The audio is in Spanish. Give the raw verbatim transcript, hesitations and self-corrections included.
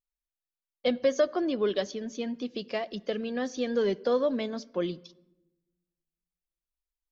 Empezó con divulgación científica y terminó haciendo de todo menos política.